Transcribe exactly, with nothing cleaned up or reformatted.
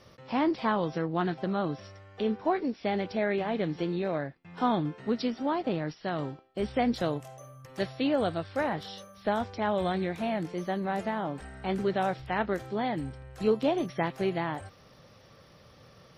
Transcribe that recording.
Hand towels are one of the most important sanitary items in your home, which is why they are so essential. The feel of a fresh, soft towel on your hands is unrivaled, and with our fabric blend, you'll get exactly that.